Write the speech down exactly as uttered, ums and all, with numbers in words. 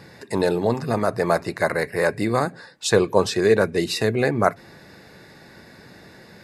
En el món de la matemàtica recreativa se'l considera deixeble marginal.